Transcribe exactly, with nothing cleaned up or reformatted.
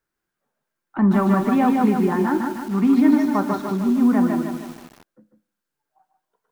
En geometria euclidiana, l'origen es pot escollir lliurement.